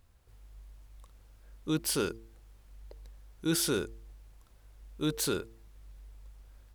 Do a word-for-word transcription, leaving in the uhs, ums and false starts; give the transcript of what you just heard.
打つ、打つ、打つ。